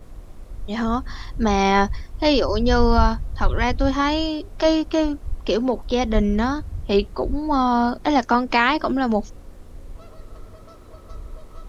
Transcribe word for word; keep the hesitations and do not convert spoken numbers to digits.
Vậy hả? Mà thí dụ như, ơ, thật ra tôi thấy cái cái, kiểu, một gia đình á thì cũng, ơ ý là con cái cũng là một